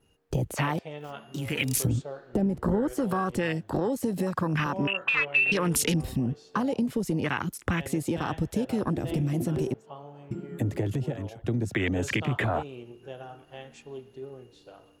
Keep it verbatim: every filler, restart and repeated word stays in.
der Zeit ihre Impfen. Damit große Worte große Wirkung haben. Wir uns impfen. Alle Infos in Ihrer Arztpraxis, Ihrer Apotheke und auf gemeinsam geimpft. Entgeltliche Einschaltung des B M S G P K.